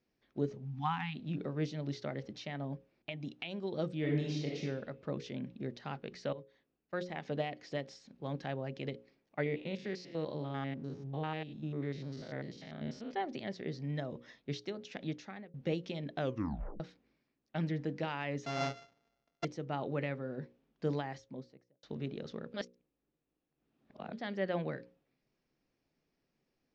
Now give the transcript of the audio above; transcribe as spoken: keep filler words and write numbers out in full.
with why you originally started the channel and the angle of your niche that you're approaching your topic. So first half of that, because that's a long title, I get it. Are your interests still aligned with why you originally started the channel? And sometimes the answer is no. You're still trying, you're trying to bake in a under the guise of it's about whatever the last most successful videos were. A lot of times that don't work.